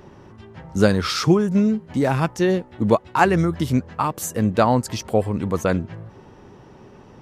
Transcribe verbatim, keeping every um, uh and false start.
seine Schulden, die er hatte, über alle möglichen Ups and Downs gesprochen, über sein